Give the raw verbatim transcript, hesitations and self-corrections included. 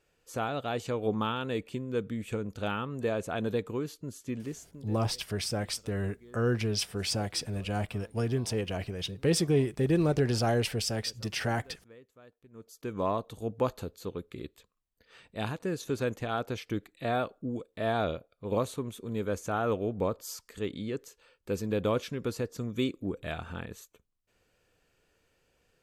zahlreicher Romane, Kinderbücher und Dramen, der als einer der größten Stilisten... Lust for sex, their urges for sex and ejaculation. Well, they didn't say ejaculation. Basically, they didn't let their desires for sex detract. Das weltweit benutzte Wort Roboter zurückgeht. Er hatte es für sein Theaterstück R U R, Rossums Universal Robots, kreiert, das in der deutschen Übersetzung W U R heißt.